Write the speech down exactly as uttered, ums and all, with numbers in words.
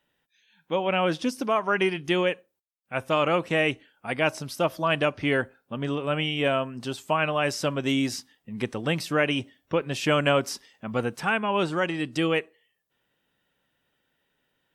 But when I was just about ready to do it, I thought, okay, I got some stuff lined up here. Let me let me um, just finalize some of these and get the links ready, put in the show notes. And by the time I was ready to do it,